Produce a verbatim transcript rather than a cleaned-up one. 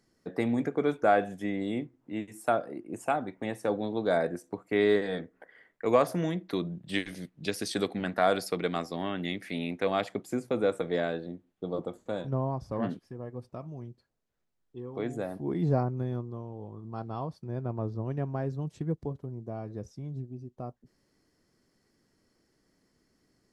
Eu tenho muita curiosidade de ir e, sa- e, sabe, conhecer alguns lugares, porque eu gosto muito de, de assistir documentários sobre a Amazônia, enfim, então acho que eu preciso fazer essa viagem do Botafé. Nossa, eu acho Hum, que você vai gostar muito. pois Eu é. fui já né, no Manaus, né, na Amazônia, mas não tive oportunidade assim de visitar